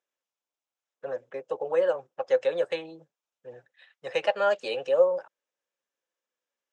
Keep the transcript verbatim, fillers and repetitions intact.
Nên là kiểu tôi cũng quý luôn. Mặc dù kiểu nhiều khi ừ, nhiều khi cách nó nói chuyện kiểu